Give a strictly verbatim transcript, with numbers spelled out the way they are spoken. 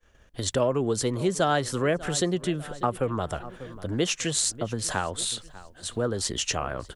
His daughter was in his eyes the representative of her mother, the mistress of his house, as well as his child.